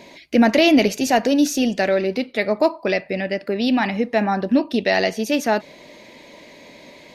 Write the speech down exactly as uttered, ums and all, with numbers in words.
Tema treenerist isa Tõnis Sildaru oli tütrega kokku leppinud, et kui viimane hüpe maandub nuki peale, siis ei saa